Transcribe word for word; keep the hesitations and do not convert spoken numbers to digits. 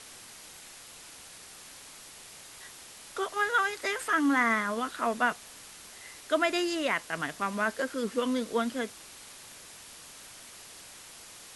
ก็อ้วนเล่าให้เจ๊ฟังแล้วว่าเขาแบบก็ไม่ได้เหยียดแต่หมายความว่าก็คือช่วงหนึ่งอ้วนเคย